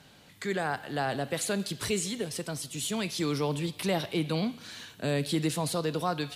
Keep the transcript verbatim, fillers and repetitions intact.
que la, la, la personne qui préside cette institution et qui est aujourd'hui Claire Hédon, euh, qui est défenseur des droits depuis